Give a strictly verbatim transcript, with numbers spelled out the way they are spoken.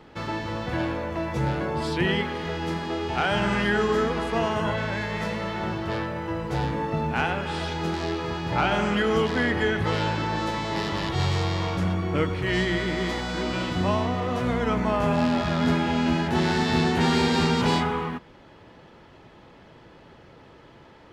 Seek and you will find. Ask and you'll be given the key to this heart of mine.